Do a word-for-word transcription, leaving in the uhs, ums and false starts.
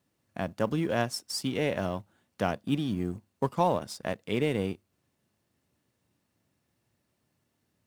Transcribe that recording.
at w s c a l dot e d u or call us at eight eight eight,